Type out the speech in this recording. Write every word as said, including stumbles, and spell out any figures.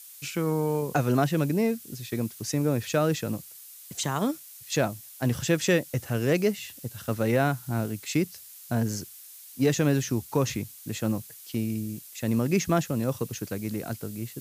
שהוא... אבל מה שמגניב זה שגם דפוסים גם אפשר לשנות. אפשר? אפשר. אני חושב שאת הרגש, את החוויה הרגשית, אז יש שם איזשהו קושי לשנות. כי כשאני מרגיש משהו, אני לא יכול פשוט להגיד לי, אל תרגיש את